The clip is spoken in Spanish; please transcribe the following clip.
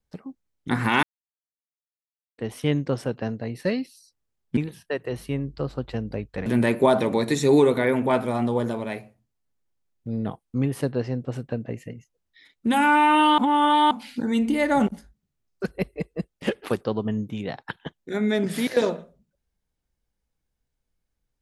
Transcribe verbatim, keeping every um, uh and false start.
Ajá. setecientos setenta y seis, mil setecientos ochenta y tres. setenta y cuatro, porque estoy seguro que había un cuatro dando vuelta por ahí. No, mil setecientos setenta y seis. ¡No! ¡Me mintieron! Fue todo mentira. ¡Me han mentido!